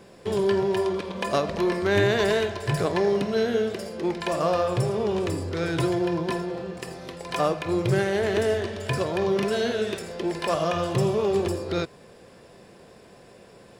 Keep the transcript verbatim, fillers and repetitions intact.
अब मैं कौन उपाय करूं, अब मैं कौन उपाय